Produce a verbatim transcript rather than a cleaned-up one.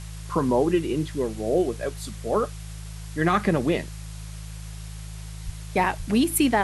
promoted into a role without support, you're not going to win. Yeah, we see that